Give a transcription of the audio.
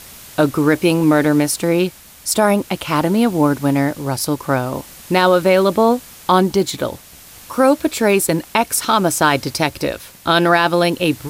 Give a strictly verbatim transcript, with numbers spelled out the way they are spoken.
a gripping murder mystery starring Academy Award winner Russell Crowe. Now available on digital. Crowe portrays an ex-homicide detective unraveling a